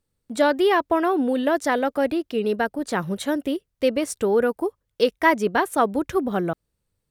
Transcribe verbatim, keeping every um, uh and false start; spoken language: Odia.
ଯଦି ଆପଣ ମୂଲଚାଲ କରି କିଣିବାକୁ ଚାହୁଁଛନ୍ତି, ତେବେ ଷ୍ଟୋରକୁ ଏକା ଯିବା ସବୁଠୁ ଭଲ ।